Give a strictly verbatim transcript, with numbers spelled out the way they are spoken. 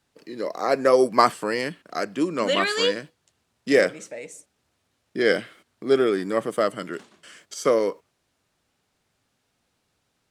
You know, I know my friend. I do know literally? my friend. Yeah. Space. Yeah. Literally, north of five hundred. So,